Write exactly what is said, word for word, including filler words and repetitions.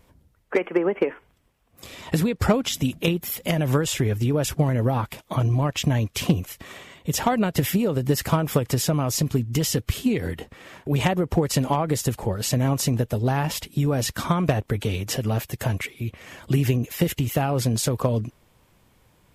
Great to be with you. As we approach the eighth anniversary of the U S war in Iraq on March nineteenth, it's hard not to feel that this conflict has somehow simply disappeared. We had reports in August, of course, announcing that the last U S combat brigades had left the country, leaving fifty thousand so-called